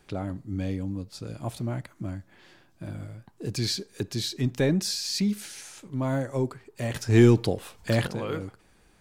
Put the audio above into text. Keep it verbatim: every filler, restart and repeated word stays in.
klaar mee om dat uh, af te maken. Maar uh, het, is, het is intensief, maar ook echt heel tof. Echt heel leuk. leuk.